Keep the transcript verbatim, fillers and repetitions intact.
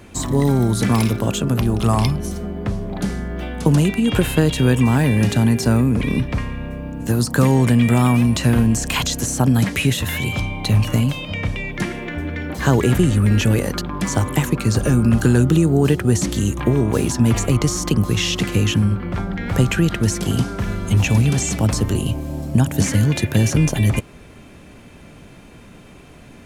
swirls around the bottom of your glass. Or maybe you prefer to admire it on its own. Those golden brown tones catch the sunlight beautifully, don't they? However you enjoy it, South Africa's own globally awarded whiskey always makes a distinguished occasion. Patriot Whiskey. Enjoy responsibly. Not for sale to persons under the